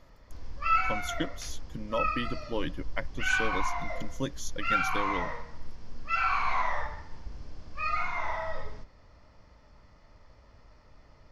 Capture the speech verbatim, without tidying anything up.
Conscripts could not be deployed to active service in conflicts against their will.